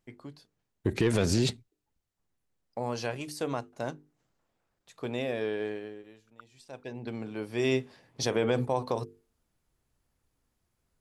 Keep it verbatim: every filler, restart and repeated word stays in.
Écoute, Ok, vas-y. on- j'arrive ce matin. Tu connais, euh, je venais juste à peine de me lever. J'avais même pas encore